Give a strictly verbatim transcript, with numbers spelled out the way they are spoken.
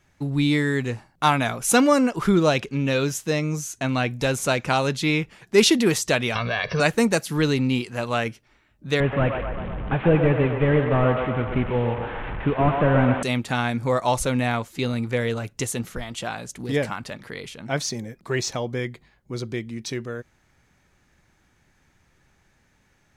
weird, I don't know, someone who like knows things and like does psychology, they should do a study on that, because I think that's really neat that like there's like, I feel like there's a very large group of people who all started around the same time who are also now feeling very like disenfranchised with yeah. content creation. I've seen it. Grace Helbig was a big YouTuber.